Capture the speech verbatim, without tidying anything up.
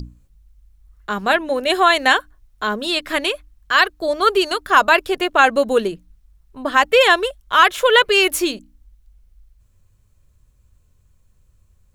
আমার মনে হয় না আমি এখানে আর কোনোদিনও খাবার খেতে পারব বলে। ভাতে আমি আরশোলা পেয়েছি।